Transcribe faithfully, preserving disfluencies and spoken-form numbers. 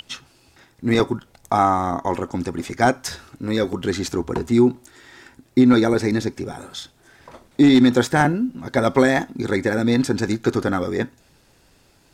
no hi ha hagut uh, el recompte verificat, no hi ha hagut registre operatiu i no hi ha les eines activades. I mentrestant, a cada ple i reiteradament se'ns ha dit que tot anava bé.